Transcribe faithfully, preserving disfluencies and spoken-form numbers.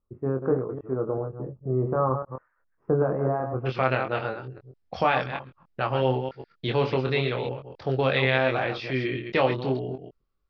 一些更有趣的东西。你像现在 A I 不是发展的很快嘛，然后以后说不定有通过 A I 来去调度